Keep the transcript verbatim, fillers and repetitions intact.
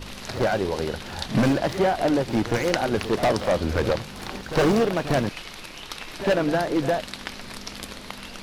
في علي وغيره. من الاشياء التي تعين على الاستيقاظ صلاة الفجر تغيير مكان السلام. لا اذا